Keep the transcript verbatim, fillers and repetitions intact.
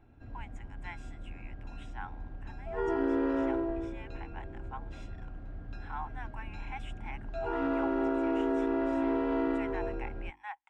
会整个在视觉阅读上可能要重新想一些排版的方式了。好，那关于 hashtag 不能用这件事情是最大的改变，那